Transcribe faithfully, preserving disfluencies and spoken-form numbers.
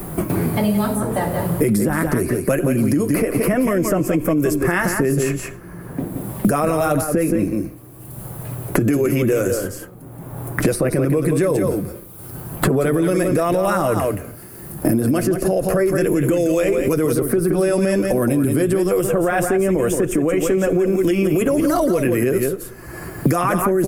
And he wants it that way. Exactly. But we do can learn something from this passage. God allowed Satan to do what he does. Just like in the book of Job. To whatever limit God allowed. And as much as Paul prayed that it would go away, whether it was a physical ailment or an individual that was harassing him or a situation that wouldn't leave, we don't know what it is. God, for his